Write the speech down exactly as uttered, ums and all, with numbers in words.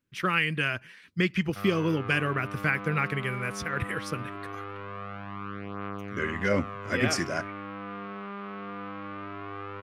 trying to make people feel a little better about the fact they're not going to get in that Saturday or Sunday card. There you go. I yeah. can see that.